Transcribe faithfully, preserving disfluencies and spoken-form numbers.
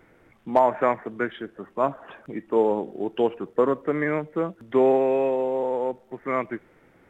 Мал шанса беше с нас и то от още от първата минута до последната